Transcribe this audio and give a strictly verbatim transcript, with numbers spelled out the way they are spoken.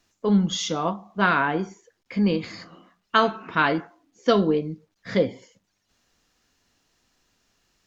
bownsio, ddaeth, cnicht, alpau, thywyn, chyff.